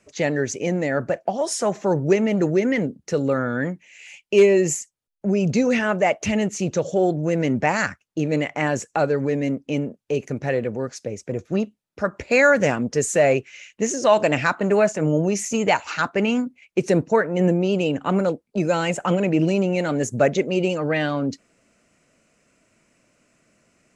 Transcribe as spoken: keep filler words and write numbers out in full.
genders in there, but also for women to women to learn is we do have that tendency to hold women back, even as other women in a competitive workspace. But if we prepare them to say, this is all going to happen to us. And when we see that happening, it's important in the meeting. I'm going to, you guys, I'm going to be leaning in on this budget meeting around